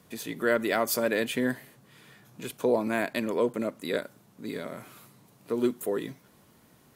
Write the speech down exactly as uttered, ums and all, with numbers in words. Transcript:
So you grab the outside edge here, just pull on that, and it'll open up the uh, the uh, the loop for you.